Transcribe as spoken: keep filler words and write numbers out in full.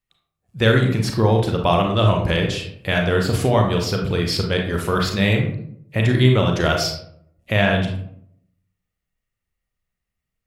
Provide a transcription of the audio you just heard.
There you can scroll to the bottom of the homepage, and there's a form. You'll simply submit your first name and your email address, and